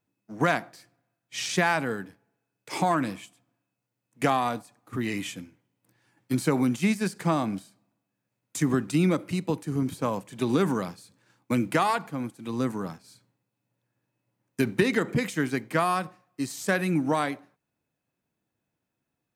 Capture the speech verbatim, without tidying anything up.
wrecked, shattered, tarnished God's creation. And so when Jesus comes to redeem a people to himself, to deliver us, when God comes to deliver us, the bigger picture is that God is setting right